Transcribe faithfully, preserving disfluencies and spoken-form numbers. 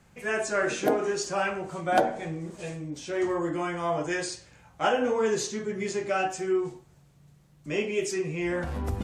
That's our show this time. We'll come back and, and show you where we're going on with this. I don't know where the stupid music got to. Maybe it's in here.